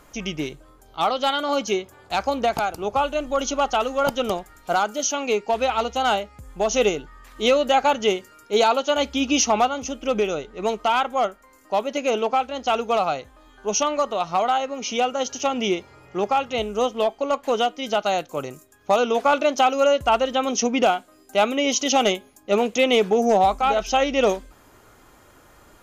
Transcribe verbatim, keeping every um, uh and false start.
চিঠিতে আরও জানানো হয়েছে, এখন দেখার লোকাল ট্রেন পরিষেবা চালু করার জন্য রাজ্যের সঙ্গে কবে আলোচনায় বসে রেল। এও দেখার যে এই আলোচনায় কি কি সমাধান সূত্র বেরোয় এবং তারপর কবে থেকে লোকাল ট্রেন চালু করা হয়। প্রসঙ্গত, হাওড়া এবং শিয়ালদা স্টেশন দিয়ে লোকাল ট্রেন রোজ লক্ষ লক্ষ যাত্রী যাতায়াত করেন। ফলে লোকাল ট্রেন চালু হলে তাদের যেমন সুবিধা, তেমনি স্টেশনে এবং ট্রেনে বহু হকার ব্যবসায়ীদেরও